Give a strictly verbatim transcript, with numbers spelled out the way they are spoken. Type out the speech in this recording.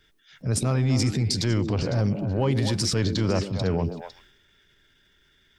And it's not an easy thing to do, but um, why did you decide to do that from day one?